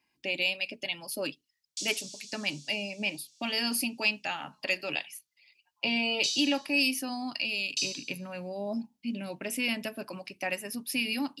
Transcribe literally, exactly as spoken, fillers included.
T R M que tenemos hoy. De hecho, un poquito men- eh, menos. Ponle dos cincuenta, tres dólares. Eh, y lo que hizo eh, el, el, nuevo, el nuevo presidente fue como quitar ese subsidio